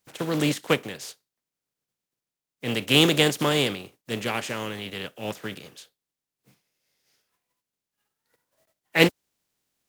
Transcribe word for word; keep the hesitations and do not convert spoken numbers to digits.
to release quickness in the game against Miami than Josh Allen, and he did it all three games.